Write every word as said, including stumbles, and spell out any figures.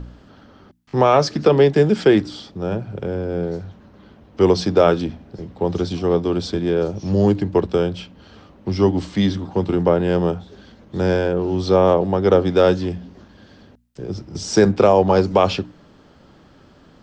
mas que também tem defeitos, né? É, velocidade contra esses jogadores seria muito importante. Um jogo físico contra o Ibanema, né? Usar uma gravidade central mais baixa